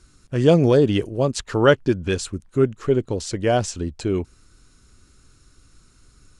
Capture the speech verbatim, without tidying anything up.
A young lady at once corrected this with good critical sagacity, too.